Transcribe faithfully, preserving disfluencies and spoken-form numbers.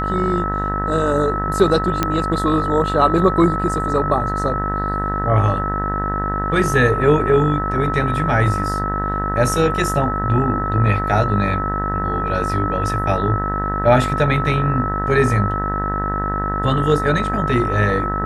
que uh, se eu der tudo de mim, as pessoas vão achar a mesma coisa do que se eu fizer o básico, sabe? Aham. Pois é, eu, eu, eu entendo demais isso. Essa questão do, do mercado, né, no Brasil, igual você falou, eu acho que também tem, por exemplo, quando você. Eu nem te perguntei, é,